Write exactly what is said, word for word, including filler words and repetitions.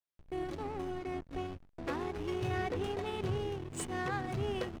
मोड़ पे आधी आधी मेरी सारी